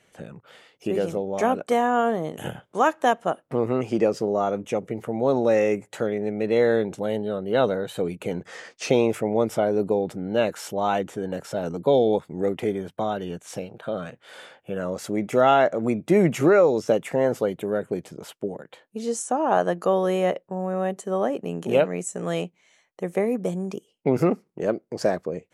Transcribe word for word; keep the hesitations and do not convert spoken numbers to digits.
him. He so does a lot. Drop of, down and block that puck. Mm-hmm. He does a lot of jumping from one leg, turning in midair, and landing on the other, so he can change from one side of the goal to the next, slide to the next side of the goal, rotate his body at the same time. You know, so we dry, we do drills that translate directly to the sport. You just saw the goalie at, when we went to the Lightning game yep. recently. They're very bendy. Mm-hmm. Yep, exactly.